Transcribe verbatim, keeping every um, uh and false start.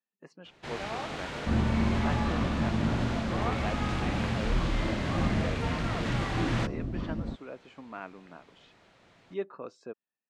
اسمش قرص بشن و صورتشون معلوم نباشه. یه کاسه